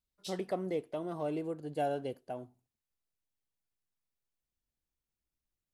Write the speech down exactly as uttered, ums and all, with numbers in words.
थोड़ी कम देखता हूँ, मैं हॉलीवुड ज़्यादा देखता हूँ।